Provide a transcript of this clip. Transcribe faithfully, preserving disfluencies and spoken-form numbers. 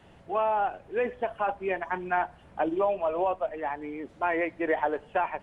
وليس خافيا عنا اليوم الوضع يعني ما يجري على الساحه